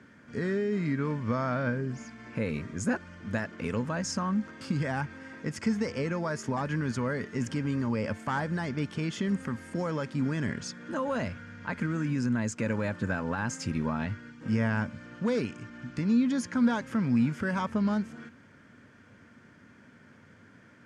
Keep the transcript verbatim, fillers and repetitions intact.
Edelweiss. Hey, is that that Edelweiss song? Yeah, it's because the Edelweiss Lodge and Resort is giving away a five-night vacation for four lucky winners. No way. I could really use a nice getaway after that last T D Y. Yeah. Wait, didn't you just come back from leave for half a month?